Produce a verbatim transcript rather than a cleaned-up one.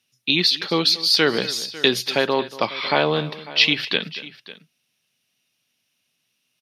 East Coast service is titled the Highland Chieftain.